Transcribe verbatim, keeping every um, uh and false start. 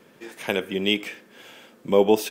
kind of unique mobile